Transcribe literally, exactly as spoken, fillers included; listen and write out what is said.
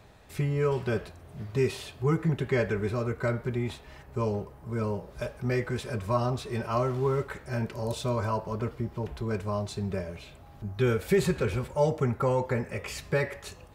feel that this working together with other companies will will make us advance in our work and also help other people to advance in theirs. The visitors of OpenCo can expect